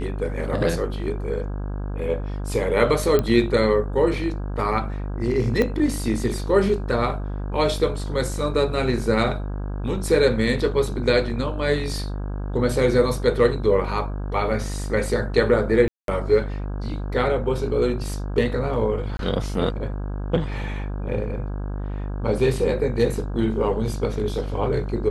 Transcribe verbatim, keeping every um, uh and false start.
Né? Arábia É. Saudita, é. É. Se a Arábia Saudita cogitar, e nem precisa, se eles cogitar, nós estamos começando a analisar muito seriamente a possibilidade de não mais comercializar nosso petróleo em dólar. Rapaz, vai, vai ser uma quebradeira de, viu? De cara a Bolsa de Valores despenca na hora. É. Mas essa é a tendência, porque alguns especialistas falam, é que o